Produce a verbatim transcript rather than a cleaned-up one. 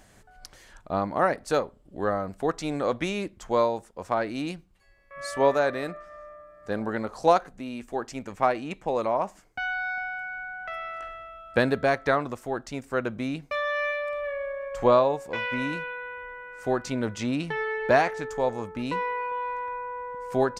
Um, all right, so we're on fourteen of B, twelve of high E. Swell that in. Then we're going to cluck the fourteenth of high E, pull it off. Bend it back down to the fourteenth fret of B. twelve of B, fourteen of G, back to twelve of B, fourteen